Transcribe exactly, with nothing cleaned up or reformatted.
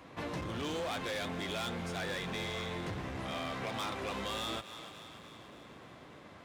Dulu ada yang bilang saya ini uh, kelemar-kelemar,